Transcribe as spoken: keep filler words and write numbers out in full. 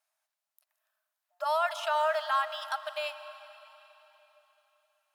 दौड़ शौड़ लानी अपने